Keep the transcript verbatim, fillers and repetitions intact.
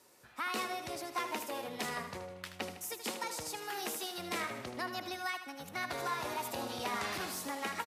А я выгляжу так растерянно, сучу по-щучьему и синина, но мне плевать на них, на букву и растения. Грустно на